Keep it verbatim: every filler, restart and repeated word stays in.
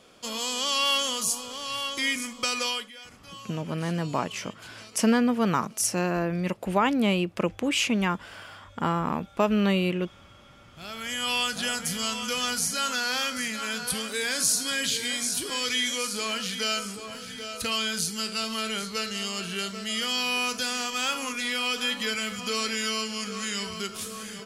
Новини не бачу. Це не новина, це міркування і припущення а, певної людини.